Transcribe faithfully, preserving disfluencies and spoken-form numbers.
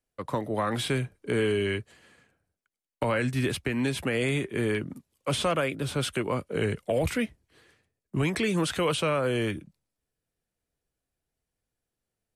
og konkurrence øh, og alle de der spændende smage. Øh, og så er der en, der så skriver øh, Audrey Winkley. Hun skriver så... Øh,